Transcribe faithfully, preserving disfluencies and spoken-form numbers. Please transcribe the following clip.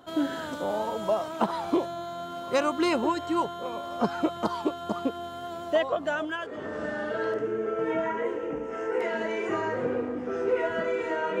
એરોપ્લે હો થયો દેખો ગામના